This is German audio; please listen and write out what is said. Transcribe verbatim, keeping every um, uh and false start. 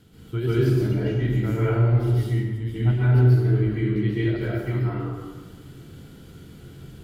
So ist es zum Beispiel die Förderung des Südhandels und die Priorität der Afrikaner.